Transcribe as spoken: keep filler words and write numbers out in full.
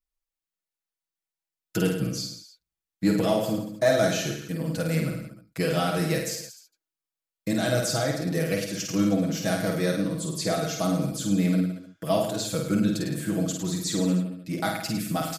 Drittens. Wir brauchen Allyship in Unternehmen, gerade jetzt. In einer Zeit, in der rechte Strömungen stärker werden und soziale Spannungen zunehmen, braucht es Verbündete in Führungspositionen, die aktiv Macht